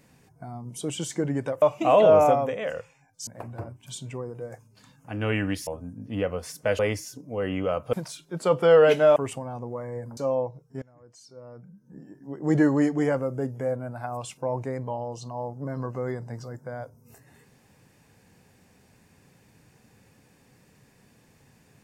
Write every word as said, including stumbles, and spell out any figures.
Um, so it's just good to get that. Oh, oh it's um, up there. And uh, just enjoy the day. I know you recently, you have a special place where you uh, put... It's it's up there right now. First one out of the way. And so, you know, it's uh, we, we do, we, we have a big bin in the house for all game balls and all memorabilia and things like that.